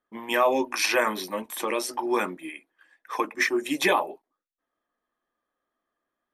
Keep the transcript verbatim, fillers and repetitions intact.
miało grzęznąć coraz głębiej, choćby się wiedziało.